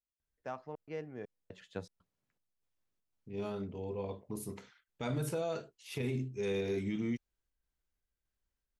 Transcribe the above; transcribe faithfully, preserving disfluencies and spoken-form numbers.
aklıma gelmiyor açıkçası. Yani doğru, haklısın. Ben mesela şey e, yürüyüş